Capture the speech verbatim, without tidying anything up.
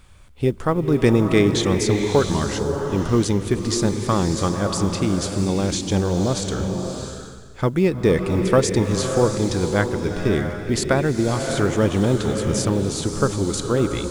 He had probably been engaged on some court-martial, imposing fifty-cent fines on absentees from the last general muster. Howbeit Dick, in thrusting his fork into the back of the pig, bespattered the officers' regimentals with some of the superfluous gravy,